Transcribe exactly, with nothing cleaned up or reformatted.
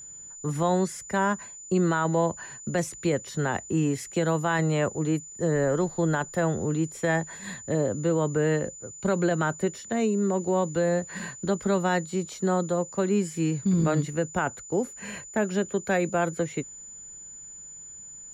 wąska i mało bezpieczna i skierowanie ruchu na tę ulicę byłoby problematyczne i mogłoby doprowadzić no, do kolizji hmm. bądź wypadków. Także tutaj bardzo się